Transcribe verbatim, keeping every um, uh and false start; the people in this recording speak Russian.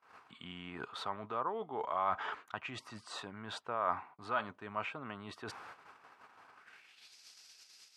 и саму дорогу, а очистить места, занятые машинами, они, естественно,